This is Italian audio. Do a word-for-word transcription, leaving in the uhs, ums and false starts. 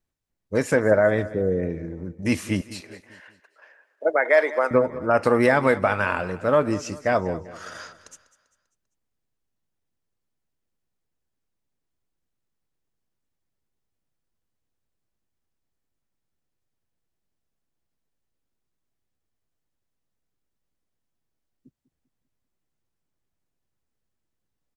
Questo è veramente difficile. Poi magari quando la troviamo è banale, però dici, cavolo,